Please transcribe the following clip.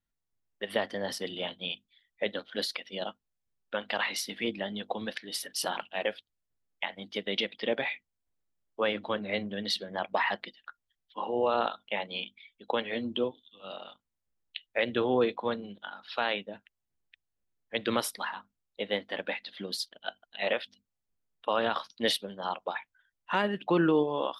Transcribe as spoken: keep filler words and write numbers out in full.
بالذات الناس اللي يعني عندهم فلوس كثيرة. البنك راح يستفيد لأنه يكون مثل الاستثمار، عرفت؟ يعني أنت إذا جبت ربح ويكون عنده نسبة من الأرباح حقتك، فهو يعني يكون عنده آه، عنده هو يكون آه، فايدة، عنده مصلحة إذا أنت ربحت فلوس، آه، عرفت؟ فهو ياخذ نسبة من الأرباح. هذه تقول له